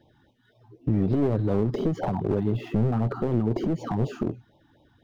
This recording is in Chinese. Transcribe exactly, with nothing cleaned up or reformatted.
羽裂楼梯草为荨麻科楼梯草属。